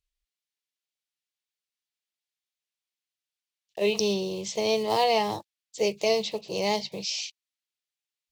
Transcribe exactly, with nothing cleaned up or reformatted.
Ay, senin var ya zevklerin çok iğrençmiş.